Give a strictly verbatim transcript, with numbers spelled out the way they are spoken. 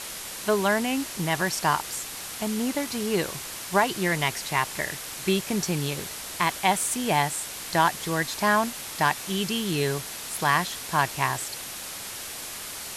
The learning never stops, and neither do you. Write your next chapter. Be continued at scs.georgetown.edu slash podcast.